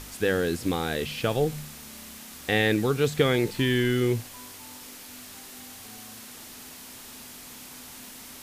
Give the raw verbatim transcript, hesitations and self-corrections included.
So there is my shovel. And we're just going to